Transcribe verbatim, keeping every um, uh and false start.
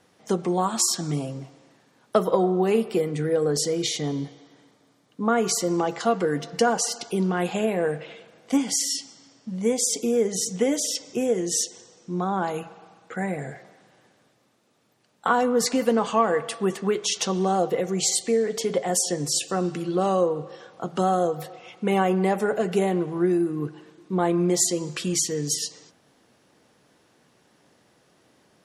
the blossoming of awakened realization. Mice in my cupboard, dust in my hair. This, this is, this is my prayer. I was given a heart with which to love every spirited essence from below, above. May I never again rue my missing pieces.